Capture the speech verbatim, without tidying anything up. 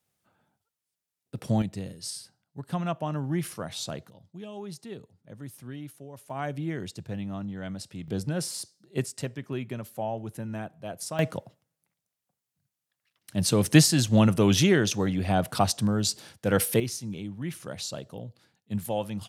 The point is, we're coming up on a refresh cycle. We always do. Every three, four, five years, depending on your M S P business, it's typically going to fall within that, that cycle. And so if this is one of those years where you have customers that are facing a refresh cycle involving